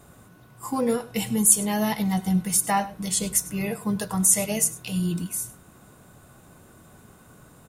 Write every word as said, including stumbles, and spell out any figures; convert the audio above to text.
Juno es mencionada en La Tempestad de Shakespeare junto con Ceres e Iris.